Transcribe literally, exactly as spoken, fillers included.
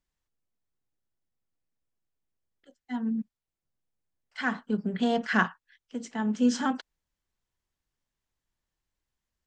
กิจกรรมค่ะอยู่กรุงเทพค่ะกิจกรรมที่ชอบ